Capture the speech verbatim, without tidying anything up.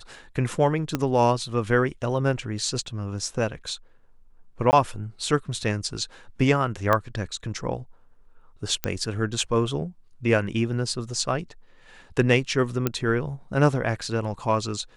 conforming to the laws of a very elementary system of aesthetics, but often circumstances beyond the architect's control. The space at her disposal, the unevenness of the site, the nature of the material, and other accidental causes